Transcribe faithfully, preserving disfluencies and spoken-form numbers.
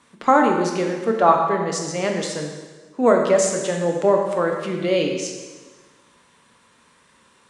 The party was given for Doctor and Missus Anderson, who are guests of General Bork for a few days.